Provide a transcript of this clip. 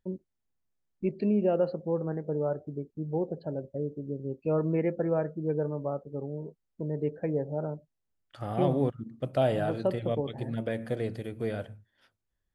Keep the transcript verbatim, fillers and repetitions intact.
तो इतनी ज्यादा सपोर्ट मैंने परिवार की देखी, बहुत अच्छा लगता है ये चीजें देख के। और मेरे परिवार की भी अगर मैं बात करूँ, तूने देखा ही है सारा, हाँ, क्यों, वो पता है यार, मतलब सब तेरे पापा सपोर्ट है। कितना बैक कर रहे हैं तेरे को यार।